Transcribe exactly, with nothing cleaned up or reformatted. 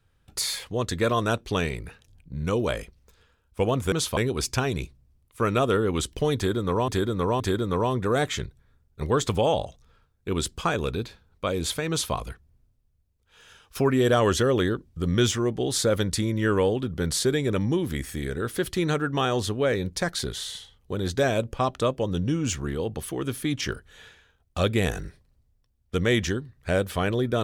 Want to get on that plane? No way. For one thing, it was tiny. For another, it was pointed in the wrong in the wrong in the wrong direction. And worst of all, it was piloted by his famous father. Forty-eight hours earlier, the miserable seventeen-year-old had been sitting in a movie theater fifteen hundred miles away in Texas when his dad popped up on the newsreel before the feature. Again. The major had finally done